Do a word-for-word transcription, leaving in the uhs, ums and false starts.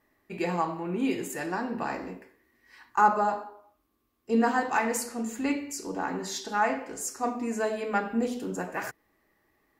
Harmonie ist sehr langweilig. Aber innerhalb eines Konflikts oder eines Streites kommt dieser jemand nicht und sagt, ach,